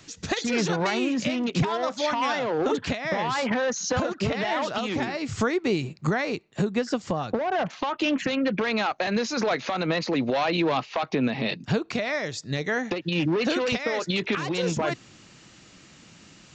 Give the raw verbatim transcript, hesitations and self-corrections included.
She's raising in California. Your child Who cares? by herself. Who cares? Without you. Okay, freebie. Great. Who gives a fuck? What a fucking thing to bring up. And this is like fundamentally why you are fucked in the head. Who cares, nigger? That you literally thought you could I win by...